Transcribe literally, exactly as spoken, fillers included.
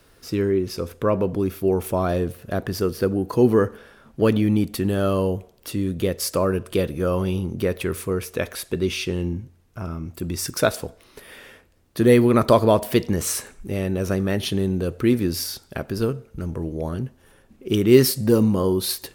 series of probably four or five episodes that will cover what you need to know to get started, get going, get your first expedition um, to be successful. Today we're going to talk about fitness, and as I mentioned in the previous episode, number one, it is the most